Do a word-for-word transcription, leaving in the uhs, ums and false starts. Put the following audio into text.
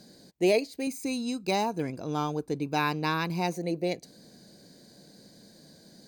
The H B C U Gathering, along with the Divine Nine, has an event